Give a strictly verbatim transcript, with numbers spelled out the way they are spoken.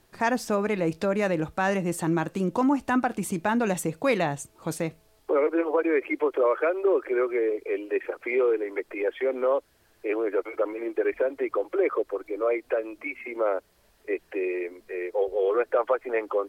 sobre la historia de los padres de San Martín. ¿Cómo están participando las escuelas, José? Bueno, tenemos varios equipos trabajando. Creo que el desafío de la investigación no es un desafío también interesante y complejo, porque no hay tantísima, este, eh, o, o no es tan fácil encontrar